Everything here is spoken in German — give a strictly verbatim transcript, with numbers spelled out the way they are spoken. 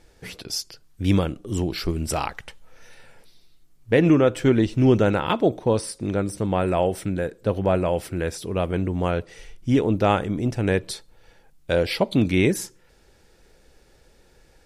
möchtest, wie man so schön sagt. Wenn du natürlich nur deine Abokosten ganz normal laufen, darüber laufen lässt oder wenn du mal hier und da im Internet äh, shoppen gehst,